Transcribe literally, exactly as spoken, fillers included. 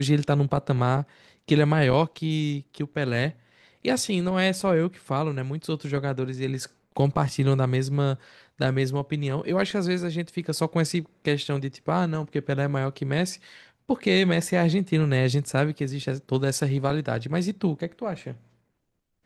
hoje ele tá num patamar que ele é maior que, que o Pelé. E assim, não é só eu que falo, né? Muitos outros jogadores, eles compartilham da mesma, da mesma opinião. Eu acho que às vezes a gente fica só com essa questão de tipo, ah, não, porque Pelé é maior que Messi, porque Messi é argentino, né? A gente sabe que existe toda essa rivalidade. Mas e tu, o que é que tu acha?